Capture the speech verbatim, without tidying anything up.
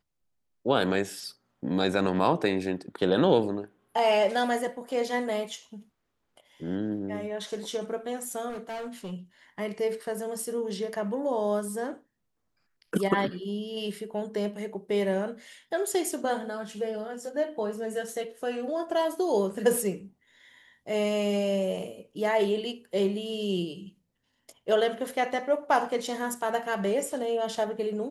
Uai, mas, mas é normal? Tem gente. Porque ele é novo, né? É, não, mas é porque é genético. Aí Hum, eu acho que ele tinha propensão e tal, enfim. Aí ele teve que fazer uma cirurgia cabulosa. E aí ficou um tempo recuperando. Eu não sei se o burnout veio antes ou depois, mas eu sei que foi um atrás do outro, assim. É, E aí ele, ele. Eu lembro que eu fiquei até preocupada, porque ele tinha raspado a cabeça, né? E eu achava que ele nunca